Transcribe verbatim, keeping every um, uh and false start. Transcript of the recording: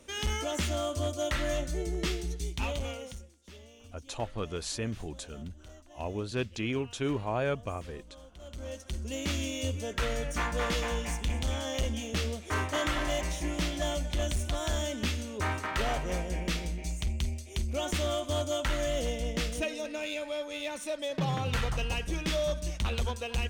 cross over the bridge. Yes. Atop of the simpleton, I was a deal too high above it. Leave the dirty ways behind you and let true love just find you, brothers. Cross over the bridge. Say you know you where we are, say me ball. Live up the life you love, I love up the life